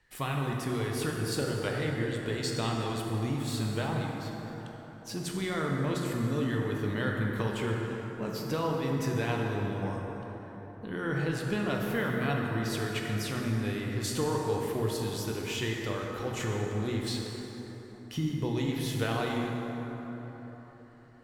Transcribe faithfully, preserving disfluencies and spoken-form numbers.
Finally, to a certain set of behaviors based on those beliefs and values. Since we are most familiar with American culture, let's delve into that a little more. There has been a fair amount of research concerning the historical forces that have shaped our cultural beliefs. Key beliefs, value,